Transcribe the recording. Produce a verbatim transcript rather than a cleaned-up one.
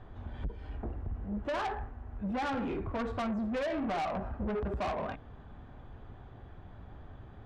That value corresponds very well with the following.